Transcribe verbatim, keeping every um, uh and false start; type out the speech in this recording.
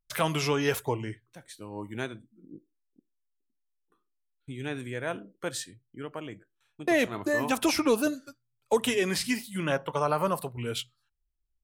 κάνουν τη ζωή εύκολη. Εντάξει, το United. United Villarreal πέρσι, Europa League. Ε, ε, γι' αυτό σου λέω. Δεν... Οκ, okay, ενισχύθηκε η United, το καταλαβαίνω αυτό που λες.